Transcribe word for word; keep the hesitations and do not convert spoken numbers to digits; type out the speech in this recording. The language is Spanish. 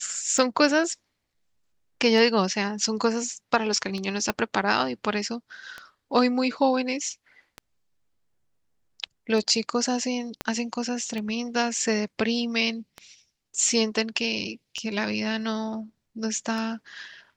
son cosas que yo digo, o sea, son cosas para las que el niño no está preparado y por eso hoy muy jóvenes los chicos hacen, hacen cosas tremendas, se deprimen, sienten que, que la vida no, no está